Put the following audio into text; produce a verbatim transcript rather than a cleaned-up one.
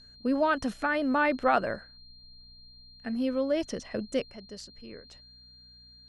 We want to find my brother." And he related how Dick had disappeared.